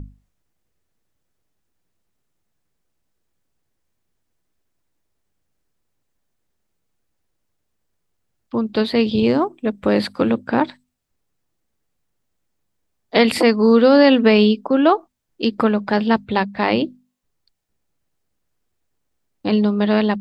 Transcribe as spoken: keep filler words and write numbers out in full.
Punto seguido, le puedes colocar el seguro del vehículo y colocas la placa ahí, el número de la